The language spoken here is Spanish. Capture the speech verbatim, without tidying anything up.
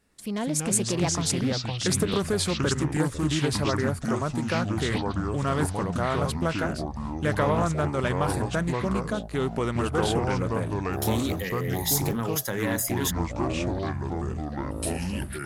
finales que se quería conseguir. Este proceso permitía adquirir esa variedad cromática que, una vez colocadas las placas, le acababan dando la imagen tan icónica que hoy podemos ver sobre el hotel. Aquí eh, sí que me gustaría deciros